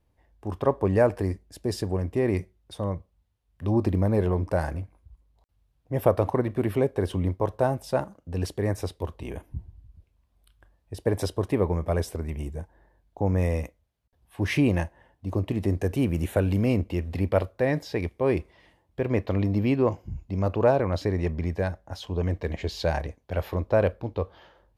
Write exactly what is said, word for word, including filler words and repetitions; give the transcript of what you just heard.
Purtroppo gli altri spesso e volentieri sono dovuti rimanere lontani, mi ha fatto ancora di più riflettere sull'importanza dell'esperienza sportiva. Esperienza sportiva come palestra di vita, come fucina di continui tentativi, di fallimenti e di ripartenze che poi permettono all'individuo di maturare una serie di abilità assolutamente necessarie per affrontare appunto